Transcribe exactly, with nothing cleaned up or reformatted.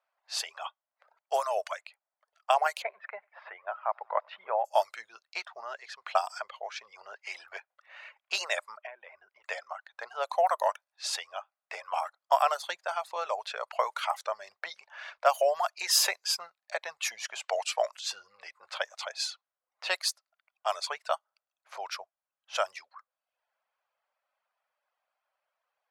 Singer. Underrubrik. Amerikanske Singer har på godt ti år ombygget hundrede eksemplarer af Porsche ni hundrede elleve. En af dem er landet i Danmark. Den hedder kort og godt Singer Danmark. Og Anders Richter har fået lov til at prøve kræfter med en bil, der rummer essensen af den tyske sportsvogn siden nitten treogtres. Tekst: Anders Richter. Foto: Søren Juhl.